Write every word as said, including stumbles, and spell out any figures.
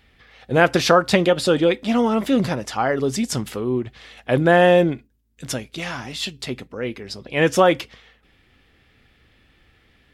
And after Shark Tank episode, you're like, you know what? I'm feeling kind of tired. Let's eat some food. And then it's like, yeah, I should take a break or something. And it's like,